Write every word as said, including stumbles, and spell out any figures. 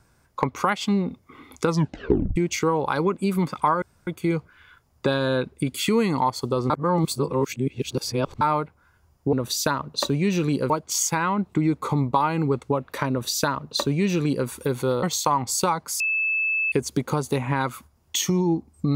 compression doesn't play a huge role. I would even argue that EQing also doesn't loud one of sound. So usually, what sound do you combine with what kind of sound? So usually, if if a song sucks, it's because they have too